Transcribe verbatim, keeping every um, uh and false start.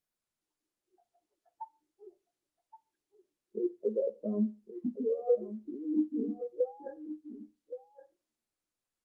I got some.